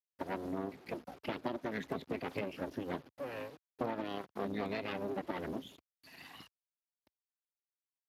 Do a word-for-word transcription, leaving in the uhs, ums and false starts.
digamos, que, que aparte de esta explicación sencilla, pueda añadir algún detalle más.